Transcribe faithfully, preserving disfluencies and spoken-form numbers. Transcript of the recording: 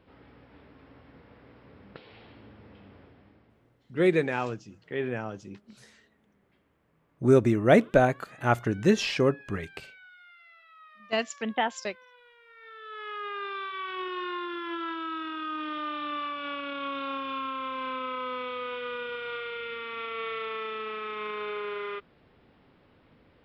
Great analogy. Great analogy. We'll be right back after this short break. That's fantastic.